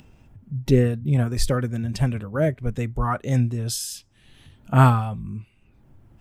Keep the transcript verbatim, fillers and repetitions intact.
did, you know, they started the Nintendo Direct, but they brought in this, um,